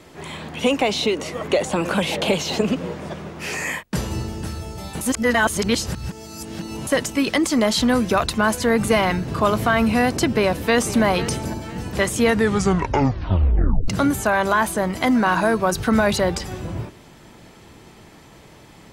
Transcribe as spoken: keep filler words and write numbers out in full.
I think I should get some qualification. Sit the International Yachtmaster exam, qualifying her to be a first mate. This year there was an open on the Søren Larsen and Maho was promoted.